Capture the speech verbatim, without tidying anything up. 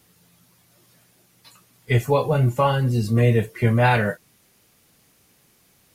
If what one finds is made of pure matter